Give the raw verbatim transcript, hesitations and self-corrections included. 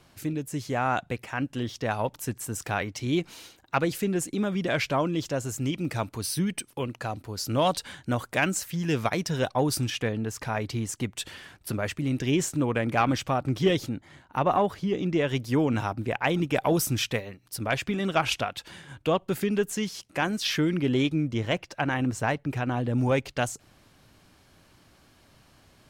Findet sich ja bekanntlich der Hauptsitz des K I T. Aber ich finde es immer wieder erstaunlich, dass es neben Campus Süd und Campus Nord noch ganz viele weitere Außenstellen des K I Ts gibt. Zum Beispiel in Dresden oder in Garmisch-Partenkirchen. Aber auch hier in der Region haben wir einige Außenstellen, zum Beispiel in Rastatt. Dort befindet sich, ganz schön gelegen, direkt an einem Seitenkanal der Murg, das